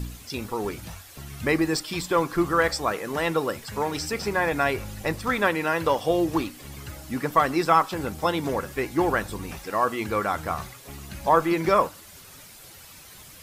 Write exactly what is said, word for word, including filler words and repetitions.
per week. Maybe this Keystone Cougar X Lite in Land O'Lakes for only sixty-nine dollars a night and three ninety-nine the whole week. You can find these options and plenty more to fit your rental needs at R V and go dot com. R V and Go.